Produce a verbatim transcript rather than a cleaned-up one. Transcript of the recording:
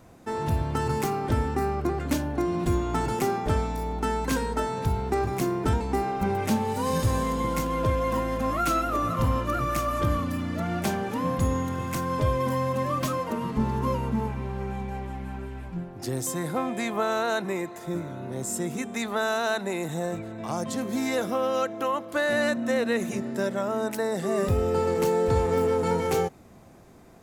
जैसे हम दीवाने थे वैसे ही दीवाने हैं, आज भी ये होठों पे तेरे ही तराने हैं।